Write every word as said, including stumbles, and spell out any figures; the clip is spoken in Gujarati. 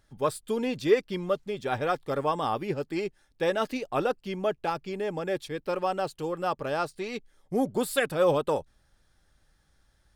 વસ્તુની જે કિંમતની જાહેરાત કરવામાં આવી હતી તેનાથી અલગ કિંમત ટાંકીને મને છેતરવાના સ્ટોરના પ્રયાસથી હું ગુસ્સે થયો હતો.